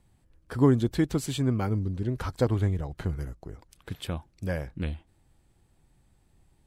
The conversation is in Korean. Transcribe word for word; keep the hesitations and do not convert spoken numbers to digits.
그걸 이제 트위터 쓰시는 많은 분들은 각자 도생이라고 표현해갔고요. 그렇죠. 네. 네.